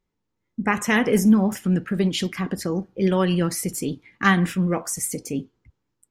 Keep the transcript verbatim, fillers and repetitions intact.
Batad is north from the provincial capital, Iloilo City, and from Roxas City.